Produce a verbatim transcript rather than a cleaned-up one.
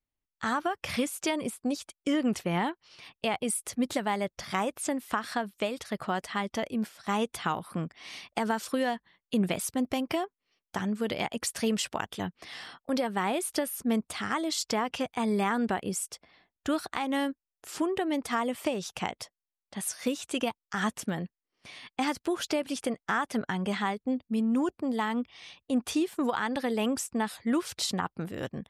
Aber Christian ist nicht irgendwer. Er ist mittlerweile dreizehnfacher Weltrekordhalter im Freitauchen. Er war früher Investmentbanker, dann wurde er Extremsportler. Und er weiß, dass mentale Stärke erlernbar ist durch eine fundamentale Fähigkeit, das richtige Atmen. Er hat buchstäblich den Atem angehalten, minutenlang in Tiefen, wo andere längst nach Luft schnappen würden.